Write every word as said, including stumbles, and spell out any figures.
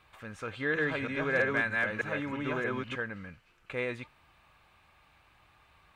And so here's how you do it at advanced. That's how you would do it at a tournament. Okay, as you